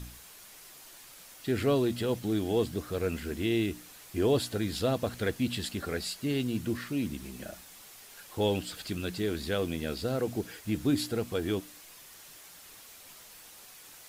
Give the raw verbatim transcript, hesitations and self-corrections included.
Тяжелый теплый воздух оранжереи и острый запах тропических растений душили меня. Холмс в темноте взял меня за руку и быстро повел